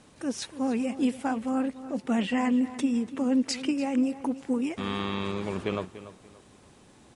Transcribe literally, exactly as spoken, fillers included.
swoje i fawory, oparzanki, pączki ja nie kupuję. Mm,